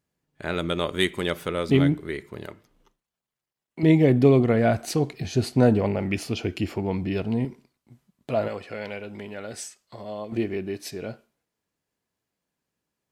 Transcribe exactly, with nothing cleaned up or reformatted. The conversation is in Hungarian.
Ellenben a vékonyabb fele az Én... meg vékonyabb. Még egy dologra játszok, és ezt nagyon nem biztos, hogy ki fogom bírni, pláne, hogyha olyan eredménye lesz a vé vé dé cére.